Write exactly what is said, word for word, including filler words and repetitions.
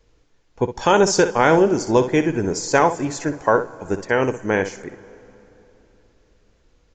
Popponesset Island is located in the southeastern part of the town of Mashpee.